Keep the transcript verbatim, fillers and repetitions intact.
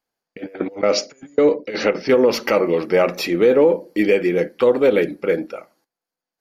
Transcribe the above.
En el monasterio ejerció los cargos de archivero y de director de la imprenta.